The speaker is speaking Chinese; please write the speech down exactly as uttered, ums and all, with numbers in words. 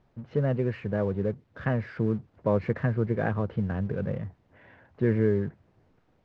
现在这个时代，我觉得看书，保持看书这个爱好挺难得的耶，就是